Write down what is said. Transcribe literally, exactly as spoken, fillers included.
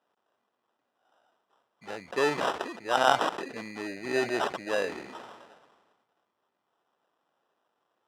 The ghosts laugh in the weirdest ways.